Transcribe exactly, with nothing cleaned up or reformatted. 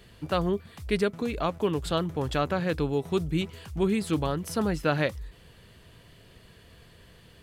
जानता हूँ कि जब कोई आपको नुकसान पहुँचाता है तो वो खुद भी वही जुबान समझता है।